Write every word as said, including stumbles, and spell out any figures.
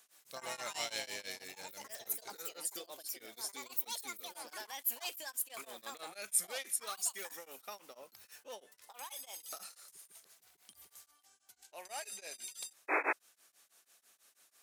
Tama nga. Ah, yeah, yeah, yeah, yeah. Let's go upskill. Let's do one point two now. No, that's way too upskill, bro. No, no, no, that's way too upskill, bro. Calm down. Whoa. Alright then. Uh, Alright then.